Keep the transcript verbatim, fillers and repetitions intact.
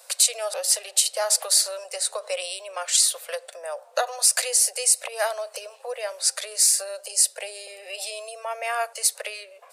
Cine o să le citească o să-mi descopere inima și sufletul meu. Am scris despre anotimpuri, am scris despre inima mea, despre